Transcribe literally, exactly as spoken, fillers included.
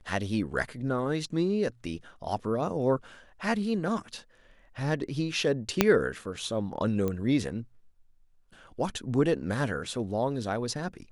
Had he recognized me at the opera, or had he not? Had he shed tears for some unknown reason? What would it matter so long as I was happy?